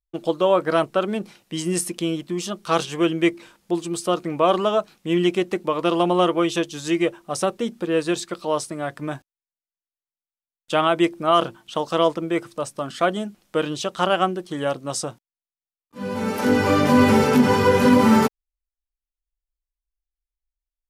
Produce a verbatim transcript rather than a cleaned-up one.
қолдауға гранттар мен бизнесті кеңейту үшін қаржы бөлінбек. Бұл жұмыстардың барлығы мемлекеттік бағдарламалар бойынша жүзеге асады дейді Приозерск қаласының әкімі. Жаңабек Нар, Шалқар Алтынбеков, Дастан Шанин, бірінші Қарағанды телеарнасы.